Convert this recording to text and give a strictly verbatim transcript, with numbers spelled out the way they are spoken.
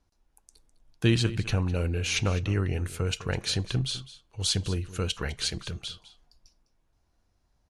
These have become known as Schneiderian first-rank symptoms, or simply first-rank symptoms.